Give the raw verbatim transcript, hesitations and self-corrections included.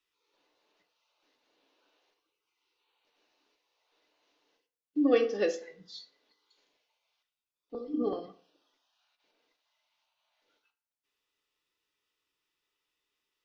Muito recente. Uhum.